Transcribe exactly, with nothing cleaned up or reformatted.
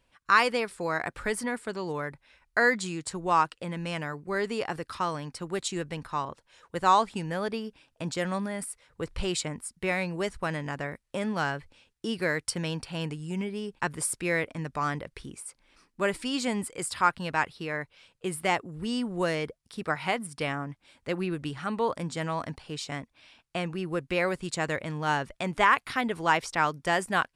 I, therefore, a prisoner for the Lord, urge you to walk in a manner worthy of the calling to which you have been called, with all humility and gentleness, with patience, bearing with one another in love, eager to maintain the unity of the Spirit in the bond of peace. What Ephesians is talking about here is that we would keep our heads down, that we would be humble and gentle and patient, and we would bear with each other in love. And that kind of lifestyle does not